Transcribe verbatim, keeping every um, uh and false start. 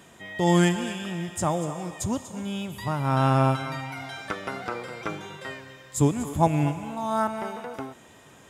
tôi cháu chuốt nhi vàng xuống phòng loan